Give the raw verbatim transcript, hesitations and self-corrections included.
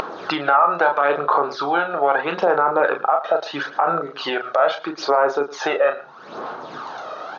Die Namen der beiden Konsuln wurden hintereinander im Ablativ angegeben, beispielsweise C N.